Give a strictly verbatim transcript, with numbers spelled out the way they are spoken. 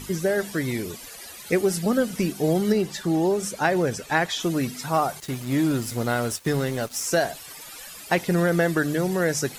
is there for you. It was one of the only tools I was actually taught to use when I was feeling upset. I can remember numerous occasions